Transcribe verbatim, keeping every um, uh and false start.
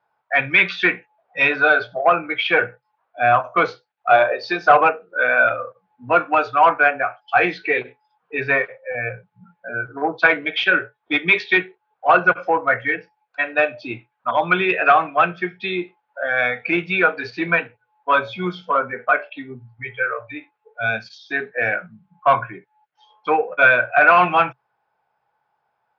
and mixed it as a small mixture. Uh, of course, uh, since our uh, work was not on a high scale, is a, uh uh roadside mixture. We mixed it all the four materials, and then see. Normally, around one hundred fifty uh, kg of the cement was used for the per cubic meter of the uh, uh, concrete. So uh, around one